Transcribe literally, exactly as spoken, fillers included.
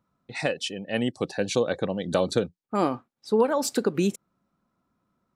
hedge in any potential economic downturn. Huh. So what else took a beat?